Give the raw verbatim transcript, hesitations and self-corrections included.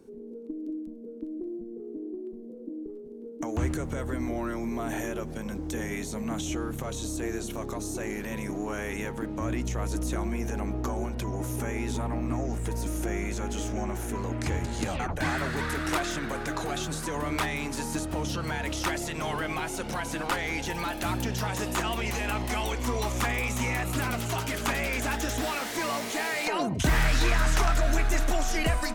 I wake up every morning with my head up in a daze. I'm not sure if I should say this, fuck, I'll say it anyway. Everybody tries to tell me that I'm going through a phase. I don't know if it's a phase, I just wanna feel okay, yeah. I battle with depression, but the question still remains. Is this post-traumatic stressing, or am I suppressing rage? And my doctor tries to tell me that I'm going through a phase. Yeah, it's not a fucking phase, I just wanna feel okay, okay. Yeah, I struggle with this bullshit every